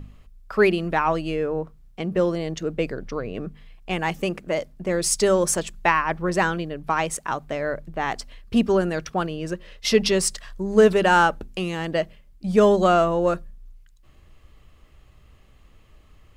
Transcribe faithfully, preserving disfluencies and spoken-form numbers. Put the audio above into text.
creating value and building into a bigger dream. And I think that there's still such bad, resounding advice out there that people in their twenties should just live it up and YOLO